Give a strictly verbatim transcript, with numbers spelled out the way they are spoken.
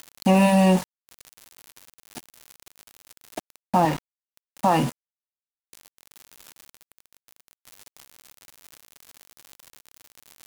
へえ。はい。はい。